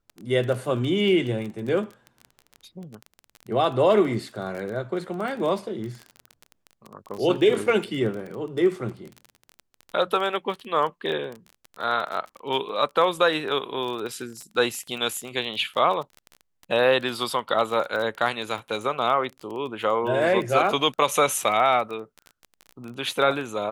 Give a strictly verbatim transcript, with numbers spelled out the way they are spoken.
e é da família, entendeu? Sim. Eu adoro isso, cara. É a coisa que eu mais gosto é isso. Ah, com Odeio certeza. franquia, velho. Odeio franquia. Eu também não curto não, porque a, a- o- até os da, o- o- esses da esquina assim que a gente fala, é, eles usam casa, é, carnes artesanal e tudo, já os É, outros é exato. tudo processado, tudo industrializado.